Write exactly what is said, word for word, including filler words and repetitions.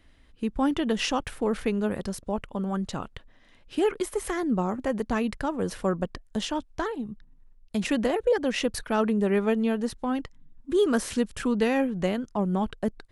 He pointed a short forefinger at a spot on one chart. Here is the sandbar that the tide covers for but a short time. And should there be other ships crowding the river near this point, we must slip through there then or not at